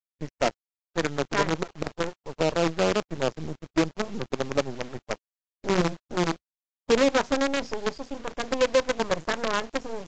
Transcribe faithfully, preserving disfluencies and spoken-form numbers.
amistad, pero no tenemos la, no, o sea, a raíz de ahora, sino hace mucho tiempo, no tenemos la misma amistad. Mm, mm. Tienes razón en eso, y eso es importante, yo creo que conversarlo antes en el